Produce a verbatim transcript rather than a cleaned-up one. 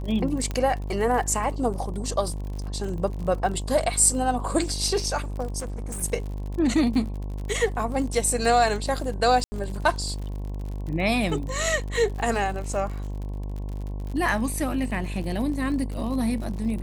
عندي تمام. مشكله ان انا ساعات ما باخدهوش قصد عشان بب- ببقى مش طايق احس ان انا ما اكلش مش عارفه اوصف لك ازاي. عارفه انت احس ان هو انا مش هاخد الدواء عشان ما اشبعش. تمام. انا انا بصراحه لا بصي اقول لك على حاجه، لو انت عندك اراده هيبقى الدنيا